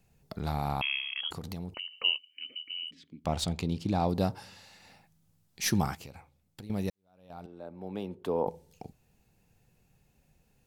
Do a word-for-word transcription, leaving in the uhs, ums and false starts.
la ricordiamo, scomparso anche Niki Lauda. Schumacher, prima di arrivare al momento